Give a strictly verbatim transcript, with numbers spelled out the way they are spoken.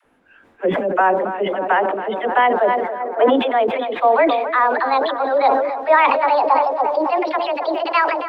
Push the back, push the back, push the back, but we need to now push it forward um, and let people know that we are a study that is infrastructure that needs development.